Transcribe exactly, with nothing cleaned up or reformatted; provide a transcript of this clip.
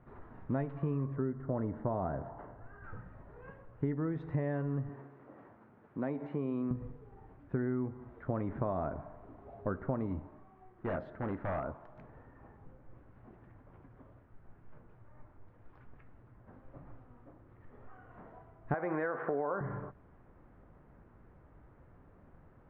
nineteen through twenty-five. Hebrews ten, nineteen through twenty-five. Or twenty, yes, twenty-five. Having therefore